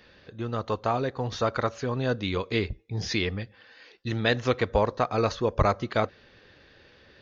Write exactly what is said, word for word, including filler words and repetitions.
di una totale consacrazione a Dio e, insieme, il mezzo che porta alla sua pratica.